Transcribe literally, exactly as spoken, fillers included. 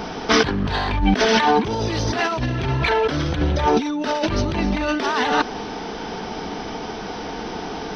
Move yourself. You always live your life.